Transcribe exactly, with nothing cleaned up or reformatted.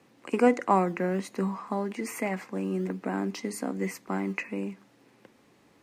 We got orders to hold you safely in the branches of this pine tree.